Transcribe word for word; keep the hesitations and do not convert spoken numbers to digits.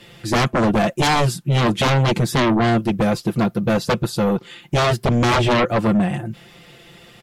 example of that is, you know, generally considered one of the best, if not the best episode, is The Measure of a Man.